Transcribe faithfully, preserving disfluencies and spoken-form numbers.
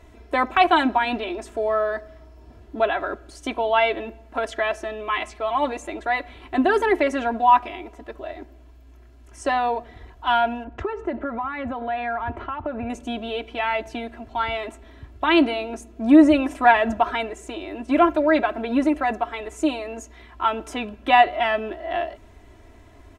There are Python bindings for whatever, SQLite and Postgres and MySQL and all of these things, right? And those interfaces are blocking, typically. So um, Twisted provides a layer on top of these D B A P I to compliant bindings using threads behind the scenes. You don't have to worry about them, but using threads behind the scenes um, to get um, uh,